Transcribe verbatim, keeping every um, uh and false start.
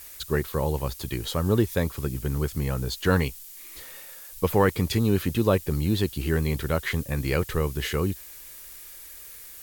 It's great for all of us to do. So I'm really thankful that you've been with me on this journey. Before I continue, if you do like the music you hear in the introduction and the outro of the show, you